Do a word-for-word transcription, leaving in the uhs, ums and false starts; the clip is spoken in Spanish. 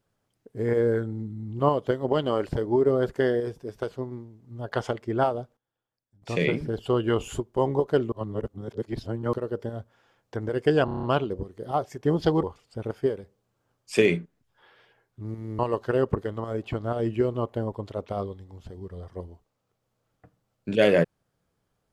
Eh, no, tengo, bueno, el seguro es que es- esta es un- una casa alquilada, entonces Sí. eso yo supongo que el- cuando el requisito creo que tenga, tendré que llamarle, porque, ah, si tiene un seguro, se refiere. Sí. No lo creo porque no me ha dicho nada y yo no tengo contratado ningún seguro de robo. Ya, ya.